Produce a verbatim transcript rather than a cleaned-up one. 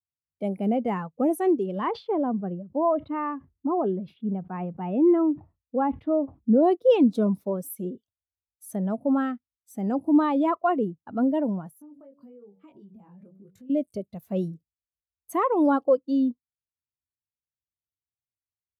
dangane da gwarzon da ya lashe lambar yabo ta mawallafi na baya-bayan nan wato Nguyen John Fossey. Sannan kuma sannan kuma ya ƙware a ɓangaren wasan kwaikwayo haɗi da rubutun littattafai. Tarin waƙoƙi